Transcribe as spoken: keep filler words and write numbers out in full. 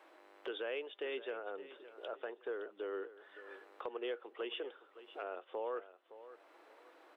design stage, and I think they're they're coming near completion uh, for